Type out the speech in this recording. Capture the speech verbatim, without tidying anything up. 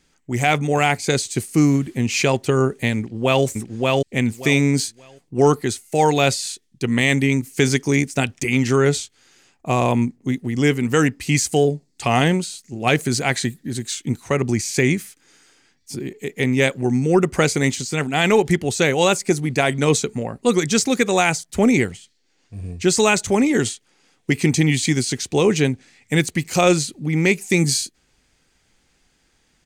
We have more access to food and shelter and wealth and wealth and wealth, things. Wealth. Work is far less demanding physically. It's not dangerous. Um, we, we live in very peaceful times. Life is actually is incredibly safe. And yet we're more depressed and anxious than ever. Now, I know what people say. Well, that's because we diagnose it more. Look, just look at the last twenty years. Mm-hmm. Just the last twenty years, we continue to see this explosion. And it's because we make things